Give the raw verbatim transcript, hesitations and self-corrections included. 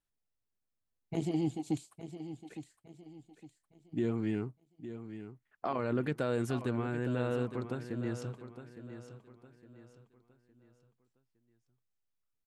Dios mío, Dios mío. Ahora lo que está denso el Ahora lo tema que de está denso la el tema de deportación y la eso. deportación y eso.